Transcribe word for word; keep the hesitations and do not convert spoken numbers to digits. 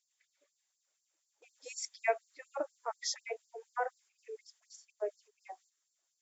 индийский актер Акшай Кумар в фильме «Спасибо тебе».